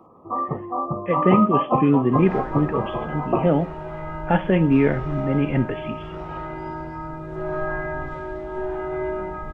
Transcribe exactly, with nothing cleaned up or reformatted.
It then goes through the neighbourhood of Sandy Hill, passing near many embassies.